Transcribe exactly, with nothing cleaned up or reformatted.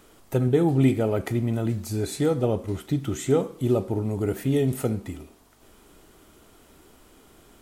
També obliga la criminalització de la prostitució i la pornografia infantil.